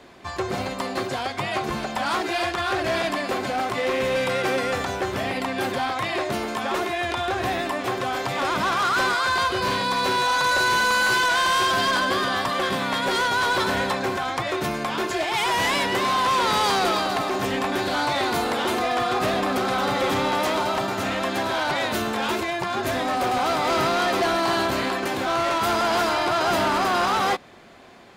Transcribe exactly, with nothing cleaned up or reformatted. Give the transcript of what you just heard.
जागे जागे ना रैन न जागे, रैन न जागे, जागे ना रैन न जागे।